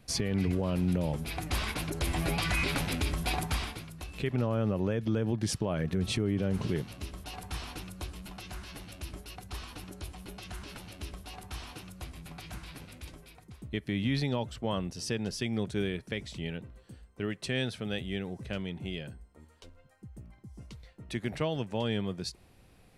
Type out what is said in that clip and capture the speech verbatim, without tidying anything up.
Send one knob. Keep an eye on the lead level display to ensure you don't clip. If you're using aux one to send a signal to the effects unit, the returns from that unit will come in here. To control the volume of the